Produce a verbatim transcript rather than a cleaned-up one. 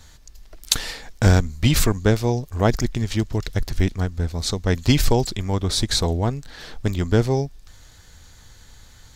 Uh, B for bevel, right click in the viewport, activate my bevel. So by default in Modo six oh one, when you bevel,